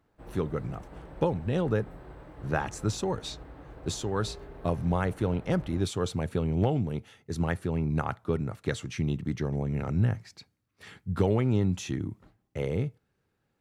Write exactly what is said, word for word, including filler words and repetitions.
feel good enough. Boom, nailed it. That's the source. The source of my feeling empty, the source of my feeling lonely, is my feeling not good enough. Guess what you need to be journaling on next? Going into A,